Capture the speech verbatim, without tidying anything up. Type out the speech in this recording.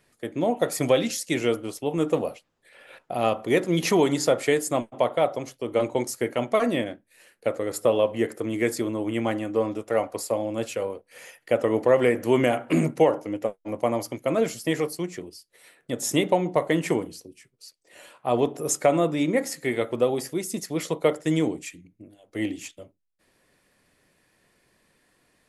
Но как символический жест, безусловно, это важно. А при этом ничего не сообщается нам пока о том, что гонконгская компания, которая стала объектом негативного внимания Дональда Трампа с самого начала, которая управляет двумя портами там, на Панамском канале, что с ней что-то случилось. Нет, с ней, по-моему, пока ничего не случилось. А вот с Канадой и Мексикой, как удалось выяснить, вышло как-то не очень прилично.